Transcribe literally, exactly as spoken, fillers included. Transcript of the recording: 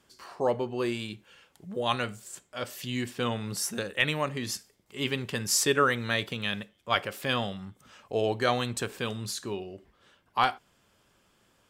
Probably one of a few films that anyone who's even considering making an like a film or going to film school, I